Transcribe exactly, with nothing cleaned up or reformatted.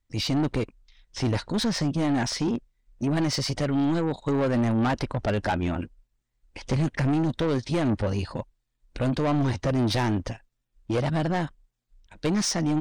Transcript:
diciendo que si las cosas seguían así, iba a necesitar un nuevo juego de neumáticos para el camión. Está en el camino todo el tiempo, dijo. Pronto vamos a estar en llanta. Y era verdad. Apenas salía